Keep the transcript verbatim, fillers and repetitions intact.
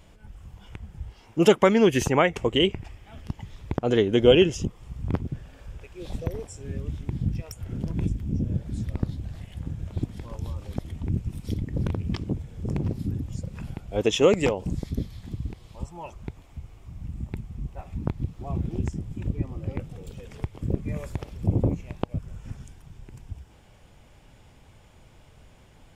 Ну так по минуте снимай, окей? Андрей, договорились? Такие вот колодцы очень часто много снижаются по ладони. А это человек делал? Возможно. Так, вам вниз и прямо наверх получается. Только я вас прошу, очень аккуратно.